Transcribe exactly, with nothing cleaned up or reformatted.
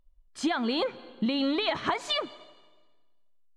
降临凛冽寒星。